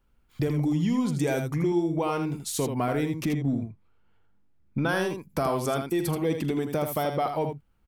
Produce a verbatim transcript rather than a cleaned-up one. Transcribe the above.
dem go use dia Glo one submarine cable nine thousand eight hundred kilometer fiber